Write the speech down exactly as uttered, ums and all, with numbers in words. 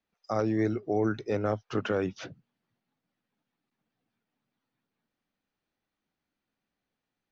Are you old enough to drive?